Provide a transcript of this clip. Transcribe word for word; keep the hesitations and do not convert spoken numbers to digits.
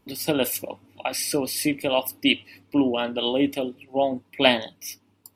the telescope, I saw a circle of deep blue and a little round planet.